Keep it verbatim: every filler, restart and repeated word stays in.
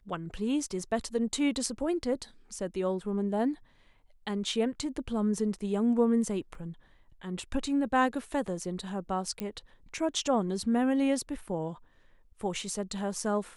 "One pleased is better than two disappointed," said the old woman then, and she emptied the plums into the young woman's apron, and putting the bag of feathers into her basket, trudged on as merrily as before, for she said to herself,